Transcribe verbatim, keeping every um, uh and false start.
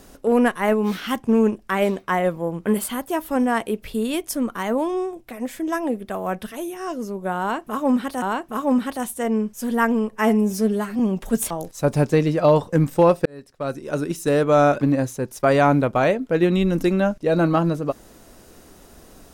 ohne Album hat nun ein Album. Und es hat ja von der E P zum Album ganz schön lange gedauert. Drei Jahre sogar. Warum hat er, warum hat das denn so lang, einen so langen Prozess? Es hat tatsächlich auch im Vorfeld quasi, also ich selber bin erst seit zwei Jahren dabei bei Leoniden und Signer. Die anderen machen das aber